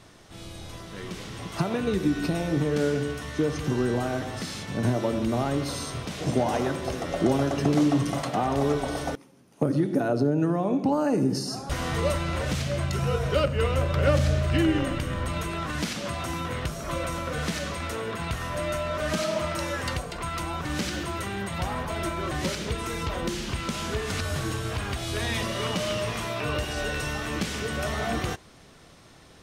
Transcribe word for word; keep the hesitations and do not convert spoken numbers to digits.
How many of you came here just to relax and have a nice, quiet one or two hours? Well, you guys are in the wrong place. W F G.